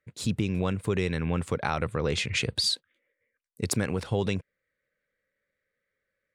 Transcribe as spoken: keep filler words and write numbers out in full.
keeping one foot in and one foot out of relationships. It's meant withholding